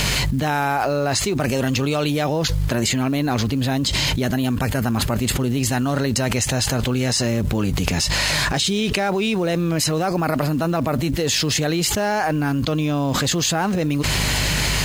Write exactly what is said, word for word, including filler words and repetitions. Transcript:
de l'estiu, perquè durant juliol i agost, tradicionalment, els últims anys, ja teníem pactat amb els partits polítics de no realitzar aquestes tertúlies eh, polítiques. Així que avui volem saludar com a representant del Partit Socialista en Antonio Jesús Sanz. Benvingut.